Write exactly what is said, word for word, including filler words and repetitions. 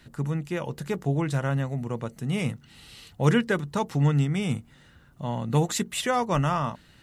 그분께 어떻게 복을 잘하냐고 물어봤더니 어릴 때부터 부모님이 어, 너 혹시 필요하거나